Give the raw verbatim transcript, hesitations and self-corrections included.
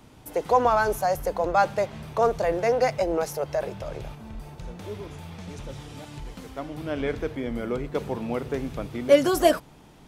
de cómo avanza este combate contra el dengue en nuestro territorio. Decretamos una alerta epidemiológica por muertes infantiles. El dos de